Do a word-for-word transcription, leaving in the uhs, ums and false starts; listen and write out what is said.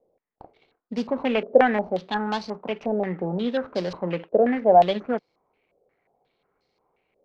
Dichos electrones están más estrechamente unidos que los electrones de valencia.